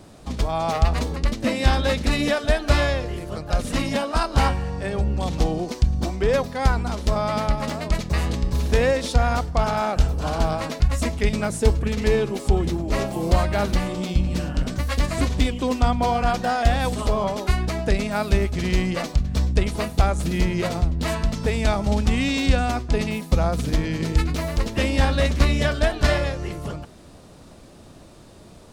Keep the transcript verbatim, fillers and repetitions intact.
Tem alegria, lelê, e fantasia, lalá. É um amor, o meu carnaval. Deixa para lá, se quem nasceu primeiro foi o ovo ou a galinha. Se o pinto namorada é o sol. Tem alegria, tem fantasia, tem harmonia, tem prazer. Tem alegria, lelê.